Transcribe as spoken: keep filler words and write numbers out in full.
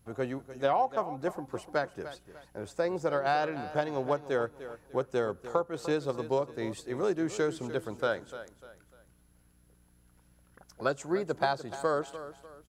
because you, they all come from different perspectives. And there's things that are added, and depending on what their, what their purpose is of the book, they, they really do show some different things. Let's read the passage first.